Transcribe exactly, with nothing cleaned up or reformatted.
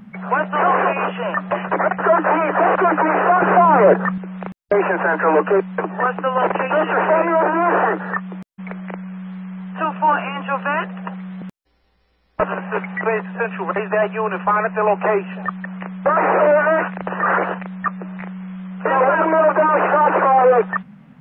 What's the location? Echo Chief, Echo Chief, shot fired. Station Central location. What's the location? Mister Samuel Wilson. two four Angel Vet. Station Central, raise that unit, find out the location. Right there. So, one middle down, shot fired.